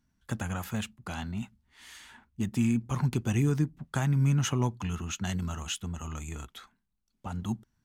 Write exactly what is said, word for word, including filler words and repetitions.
καταγραφές που κάνει, γιατί υπάρχουν και περίοδοι που κάνει μήνες ολόκληρους να ενημερώσει το ημερολόγιο του. Παντού